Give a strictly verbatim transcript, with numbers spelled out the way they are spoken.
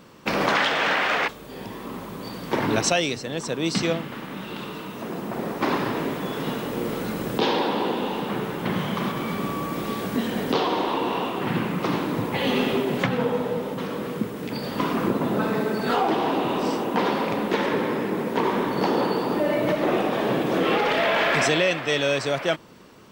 Las Aigues en el servicio. Excelente lo de Sebastián.